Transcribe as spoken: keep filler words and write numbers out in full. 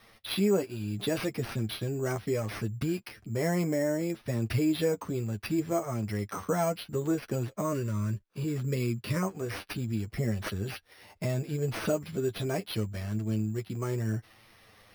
Sheila E., Jessica Simpson, Raphael Sadiq, Mary Mary, Fantasia, Queen Latifah, Andre Crouch, the list goes on and on. He's made countless T V appearances and even subbed for the Tonight Show band when Ricky Minor